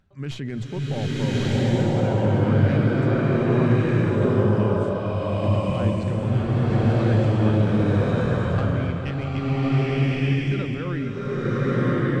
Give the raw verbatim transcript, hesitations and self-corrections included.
Michigan's football program.